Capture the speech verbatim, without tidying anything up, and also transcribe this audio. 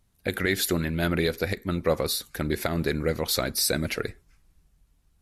A gravestone in memory of the Hickman brothers can be found in Riverside Cemetery.